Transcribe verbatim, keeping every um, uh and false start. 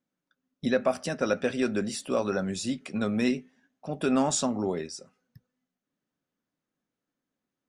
Il appartient à la période de l'histoire de la musique nommée contenance angloise.